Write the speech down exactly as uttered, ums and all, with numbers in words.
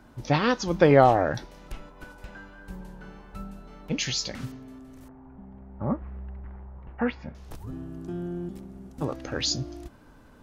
That's what they are. Interesting. Huh? Person. Hello, person.